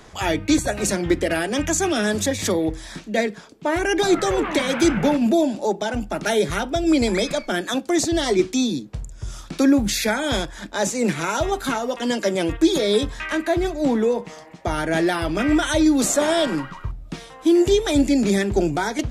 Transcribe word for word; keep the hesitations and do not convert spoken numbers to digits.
artist ang isang veteranang kasamahan sa show dahil para daw itong Teddy Boom Boom o parang patay habang mini-make-upan ang personality. Tulog siya, as in hawak-hawak ng kanyang P A ang kanyang ulo para lamang maayusan. Hindi maintindihan kung bakit